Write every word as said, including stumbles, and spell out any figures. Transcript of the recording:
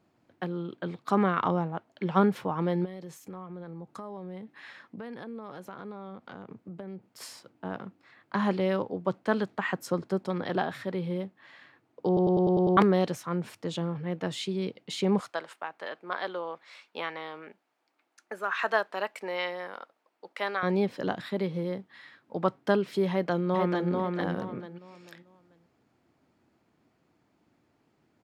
ال القمع أو الع العنف وعم نمارس نوع من المقاومة، وبين إنه إذا أنا آآ بنت آآ أهلي وبطّلت تحت سُلطتُن إلى آخره، وعم مارس عنف تجاهُن، هيدا شي شي مختلف بعتقد ما إله يعني إذا حدا تركني وكان عنيف إلى آخره وبطّل في هيدا النوع هيدا من النوع من آآ من